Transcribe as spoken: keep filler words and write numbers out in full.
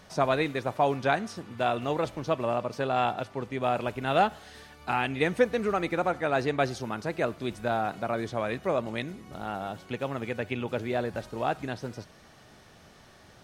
Sabadell des de fa uns anys, del nou responsable de la parcel·la esportiva Arlequinada. Anirem fent temps una miqueta perquè la gent vagi sumant-se aquí al Twitch de, de Ràdio Sabadell, però de moment eh, explica'm una miqueta quin Lucas Vialet has trobat, quines sensacions...